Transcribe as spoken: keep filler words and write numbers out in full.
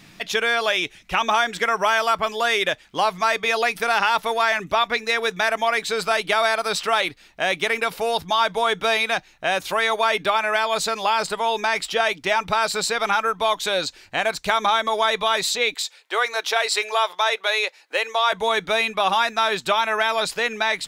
It early. Come Home's going to rail up and lead. Love May be a length and a half away and bumping there with Matamonics as they go out of the straight. Uh, getting to fourth, My Boy Bean. Uh, three away, Dinah Allison. Last of all, Max Jake down past the seven hundred boxes. And it's Come Home away by six. Doing the chasing, Love Made Me. Then My Boy Bean behind those, Dinah Alice. Then Max